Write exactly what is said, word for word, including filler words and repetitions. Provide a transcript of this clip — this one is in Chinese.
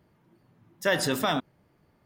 在此范